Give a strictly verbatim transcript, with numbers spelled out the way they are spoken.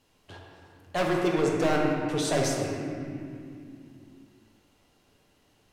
Everything was done precisely.